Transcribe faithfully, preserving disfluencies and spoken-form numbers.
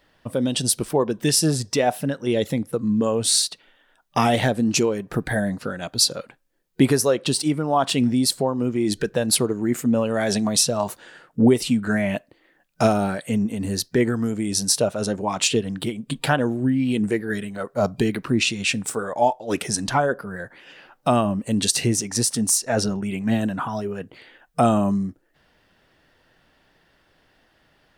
if I mentioned this before, but this is definitely, I think, the most I have enjoyed preparing for an episode. Because like just even watching these four movies, but then sort of refamiliarizing myself with Hugh Grant uh, in, in his bigger movies and stuff as I've watched it, and get, get kind of reinvigorating a, a big appreciation for all like his entire career um, and just his existence as a leading man in Hollywood. Um,